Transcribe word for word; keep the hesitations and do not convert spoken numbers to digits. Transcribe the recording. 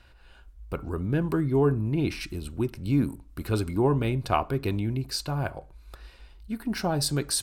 But remember, your niche is with you because of your main topic and unique style. You can try some experimentation